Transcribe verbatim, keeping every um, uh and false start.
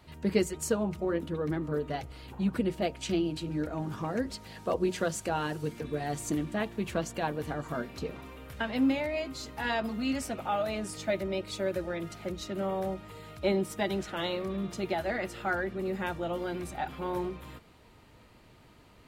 because it's so important to remember that you can affect change in your own heart, but we trust God with the rest. And in fact, we trust God with our heart too. Um, in marriage, um, we just have always tried to make sure that we're intentional in spending time together. It's hard when you have little ones at home.